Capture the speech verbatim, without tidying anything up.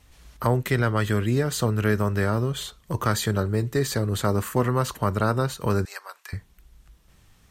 Aunque la mayoría son redondeados, ocasionalmente se han usado formas cuadradas o de diamante.